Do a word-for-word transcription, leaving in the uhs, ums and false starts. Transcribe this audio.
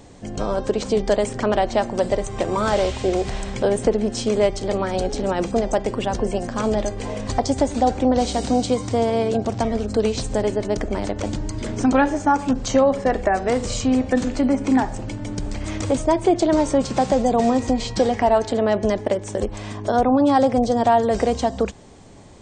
Turiștii își doresc camera aceea cu vedere spre mare, cu serviciile cele mai, cele mai bune, poate cu jacuzzi în cameră. Acestea se dau primele și atunci este important pentru turiști să rezerve cât mai repede. Sunt curioasă să aflu ce oferte aveți și pentru ce destinații. Destinațiile cele mai solicitate de români sunt și cele care au cele mai bune prețuri. Românii aleg în general Grecia, Turcia.